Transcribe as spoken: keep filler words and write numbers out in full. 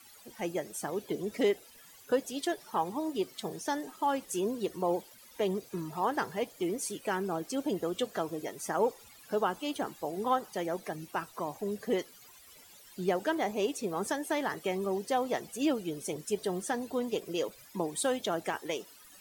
係人手短缺。佢指出，航空業重新開展業務並唔可能喺短時間內招聘到足夠嘅人手。佢話機場保安就有近百個空缺。而由今日起前往新西蘭嘅澳洲人，只要完成接種新冠疫苗，無需再隔離。